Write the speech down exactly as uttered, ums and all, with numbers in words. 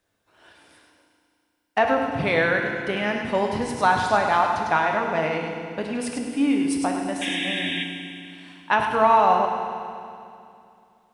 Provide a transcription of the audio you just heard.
Ever prepared, Dan pulled his flashlight out to guide our way, but he was confused by the missing moon. After all,